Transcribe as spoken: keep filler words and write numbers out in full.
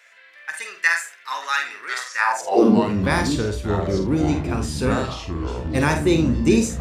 I think that's outlying risk that all investors will be really concerned. And I think this